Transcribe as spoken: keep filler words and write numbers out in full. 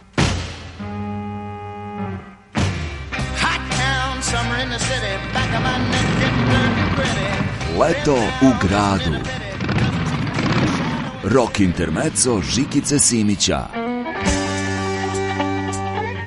Leto u gradu. Rock intermezzo Žikice Simića.